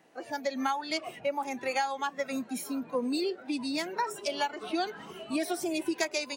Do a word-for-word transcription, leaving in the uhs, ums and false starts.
región del Maule hemos entregado más de veinticinco mil viviendas en la región y eso significa que hay